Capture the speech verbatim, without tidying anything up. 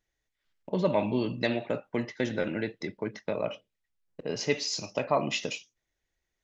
O zaman bu demokrat politikacıların ürettiği politikalar, eee, hepsi sınıfta kalmıştır.